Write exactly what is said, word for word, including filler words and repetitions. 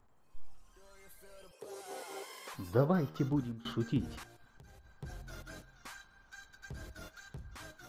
Давайте будем шутить.